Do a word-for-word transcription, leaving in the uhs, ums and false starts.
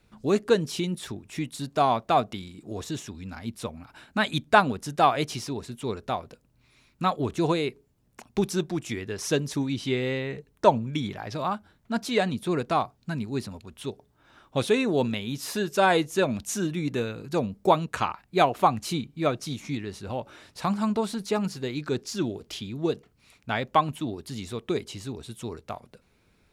我会更清楚去知道到底我是属于哪一种啦。那一旦我知道，哎，其实我是做得到的，那我就会不知不觉的生出一些动力来说啊，那既然你做得到，那你为什么不做？哦，所以我每一次在这种自律的这种关卡要放弃又要继续的时候，常常都是这样子的一个自我提问，来帮助我自己说，对，其实我是做得到的。